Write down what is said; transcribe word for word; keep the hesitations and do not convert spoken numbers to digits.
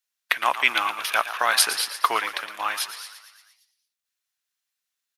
cannot be known without prices according to Mises.